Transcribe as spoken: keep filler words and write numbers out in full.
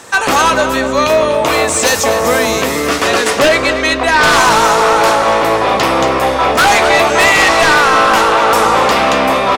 I'd harder before we set you free, and it's breaking me down, breaking me down.